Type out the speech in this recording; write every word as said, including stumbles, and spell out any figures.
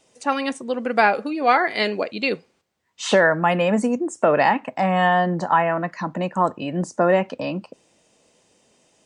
telling us a little bit about who you are and what you do. Sure. My name is Eden Spodek, and I own a company called Eden Spodek Incorporated.